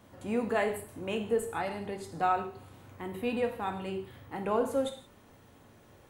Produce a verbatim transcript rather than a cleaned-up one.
You guys make this iron rich dal and feed your family, and also